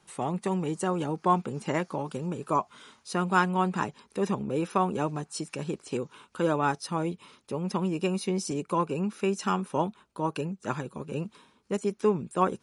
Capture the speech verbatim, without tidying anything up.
訪中美洲友邦並且過境美國，相關安排都同美方有密切嘅協調。佢又話蔡總統已經宣示過境非參訪，過境就係過境，一啲都唔多亦